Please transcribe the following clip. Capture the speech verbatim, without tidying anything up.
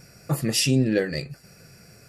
of machine learning.